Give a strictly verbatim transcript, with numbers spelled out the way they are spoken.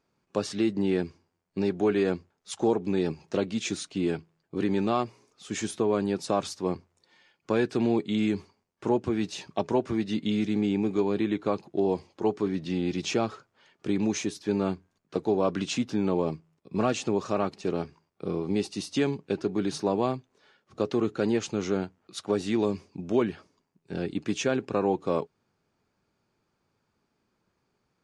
последние, наиболее скорбные, трагические времена существования царства. Поэтому и проповедь, о проповеди Иеремии мы говорили как о проповеди и речах, преимущественно такого обличительного, мрачного характера. Вместе с тем, это были слова, в которых, конечно же, сквозила боль и печаль пророка.